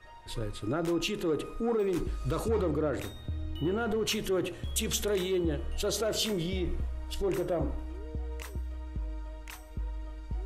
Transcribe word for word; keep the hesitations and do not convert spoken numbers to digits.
Надо учитывать уровень доходов граждан. Не надо учитывать тип строения, состав семьи, сколько там